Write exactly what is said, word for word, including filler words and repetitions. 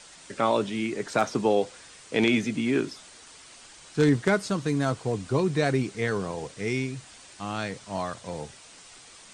technology accessible and easy to use. So you've got something now called GoDaddy Airo, A I R O.